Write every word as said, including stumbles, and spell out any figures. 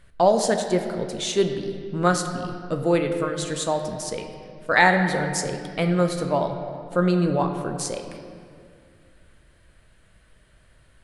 All such difficulties should be, must be, avoided for Mister Salton's sake, for Adam's own sake, and most of all, for Mimi Watford's sake.